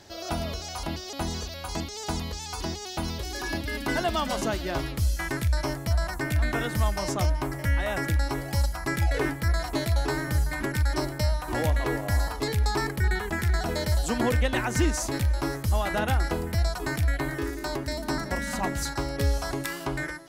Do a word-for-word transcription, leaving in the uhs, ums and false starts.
هلا ماما صايا بلاش ماما صايا حياتي هو هو جمهور قال لي عزيز هو داران برصات